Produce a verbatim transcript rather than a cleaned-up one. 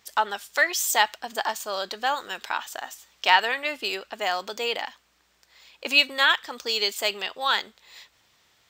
On the first step of the S L O development process, gather and review available data. If you've not completed segment one,